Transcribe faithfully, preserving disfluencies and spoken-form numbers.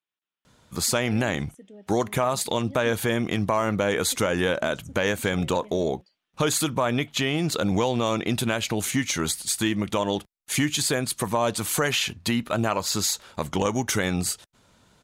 The same name, broadcast on Bay F M in Byron Bay, Australia at bay f m dot org. Hosted by Nick Jeans and well-known international futurist Steve McDonald, Future Sense provides a fresh, deep analysis of global trends,